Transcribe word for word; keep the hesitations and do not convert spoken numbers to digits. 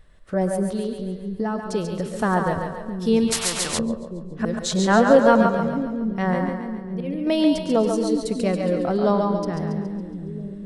Presently, Laute the father came to Hachinagama, and they remained closeted together a long time.